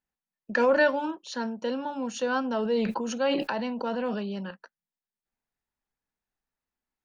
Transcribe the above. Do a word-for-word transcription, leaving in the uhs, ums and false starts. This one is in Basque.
Gaur egun San Telmo museoan daude ikusgai haren koadro gehienak.